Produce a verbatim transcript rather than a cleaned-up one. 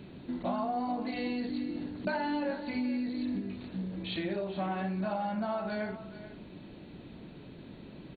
All these fantasies, she'll find another.